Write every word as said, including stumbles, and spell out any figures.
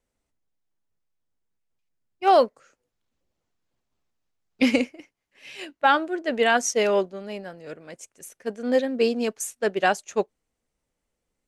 Yok. Ben burada biraz şey olduğuna inanıyorum açıkçası. Kadınların beyin yapısı da biraz çok